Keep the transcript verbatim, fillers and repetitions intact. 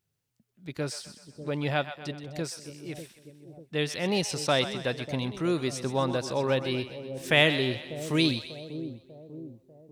because when you have the, because if there's any society that you can improve, it's the one that's already fairly free.